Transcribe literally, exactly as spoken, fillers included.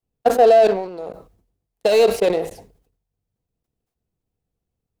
Más salada del mundo. Te doy opciones.